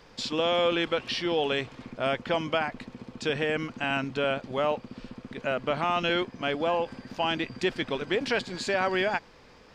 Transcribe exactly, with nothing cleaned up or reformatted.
slowly but surely uh, come back to him, and uh, well, uh, Bahanu may well find it difficult. It'd be interesting to see how he reacts.